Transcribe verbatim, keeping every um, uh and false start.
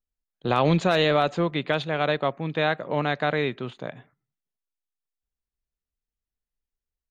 Laguntzaile batzuk ikasle garaiko apunteak hona ekarri dituzte.